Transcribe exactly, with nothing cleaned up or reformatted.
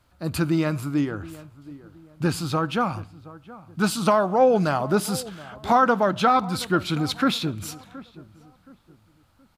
and to the ends of the earth. This is our job. This is our role now. This is part of our job description as Christians.